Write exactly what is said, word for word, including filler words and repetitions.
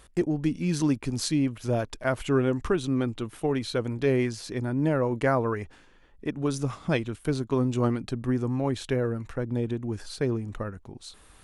It will be easily conceived that, after an imprisonment of forty-seven days in a narrow gallery, it was the height of physical enjoyment to breathe a moist air impregnated with saline particles.